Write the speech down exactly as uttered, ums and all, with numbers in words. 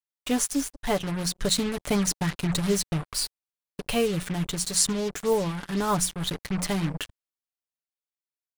Just as the peddler was putting the things back into his box, the Caliph noticed a small drawer and asked what it contained.